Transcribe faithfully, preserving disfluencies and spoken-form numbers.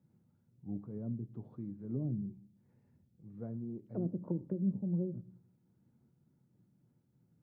והוא קיים בתוכי, זה לא אני. ואני... אבל אתה כותב מחומרי.